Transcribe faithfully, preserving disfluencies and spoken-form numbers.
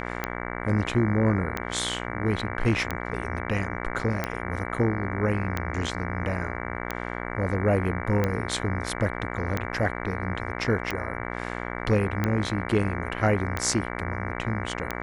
and the two mourners waited patiently in the damp clay with a cold rain drizzling down, while the ragged boys whom the spectacle had attracted into the churchyard played a noisy game at hide-and-seek among the tombstones.